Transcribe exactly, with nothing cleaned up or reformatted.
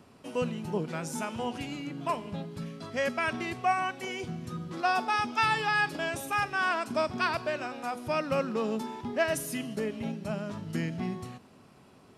Bolingo na zamorimo ebandi boni lobaka yo mesana kokabelanga fololo esimbelinga meli